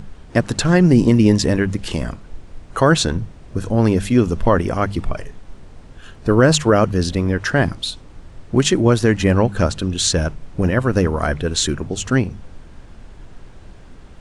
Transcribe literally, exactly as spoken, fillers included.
At the time the Indians entered the camp, Carson, with only a few of the party, occupied it. The rest were out visiting their traps, which it was their general custom to set whenever they arrived at a suitable stream.